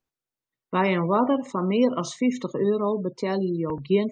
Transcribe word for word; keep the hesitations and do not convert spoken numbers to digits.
By in order fan mear as fyftich euro betelje jo gjin